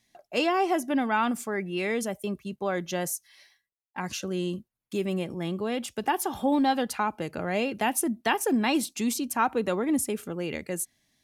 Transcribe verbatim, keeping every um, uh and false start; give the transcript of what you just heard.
A I has been around for years. I think people are just actually giving it language, but that's a whole nother topic. All right. That's a, that's a nice juicy topic that we're going to save for later, because